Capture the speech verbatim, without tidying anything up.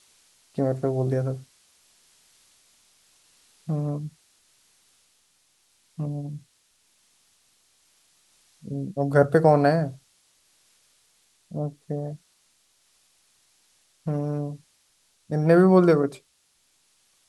कि मेरे पे बोल दिया था। हम्म। हम्म। अब घर पे कौन है? ओके। हम्म। इनने भी बोल दिया कुछ?